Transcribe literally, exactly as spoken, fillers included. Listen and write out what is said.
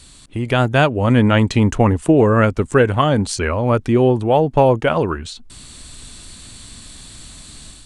He got that one in nineteen twenty-four at the Fred Hines sale at the old Walpole Galleries.